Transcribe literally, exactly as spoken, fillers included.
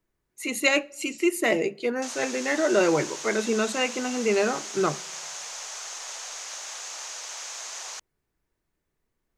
Si sé, si sí sé de quién es el dinero, lo devuelvo. Pero si no sé de quién es el dinero, no.